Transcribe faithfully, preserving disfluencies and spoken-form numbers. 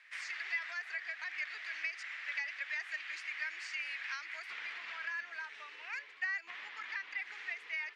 Și dumneavoastră că am pierdut un meci pe care trebuia să-l câștigăm și am fost un pic cu moralul la pământ, dar mă bucur că am trecut peste